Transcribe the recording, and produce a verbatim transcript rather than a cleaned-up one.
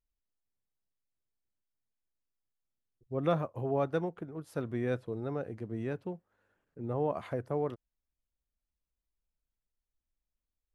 والله هو ده ممكن نقول سلبياته، انما ايجابياته ان هو هيطور